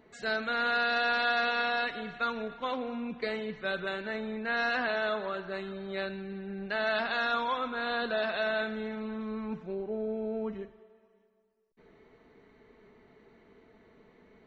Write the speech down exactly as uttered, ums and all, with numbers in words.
السماء فوقهم كيف بنيناها وزيناها وما لها من فروج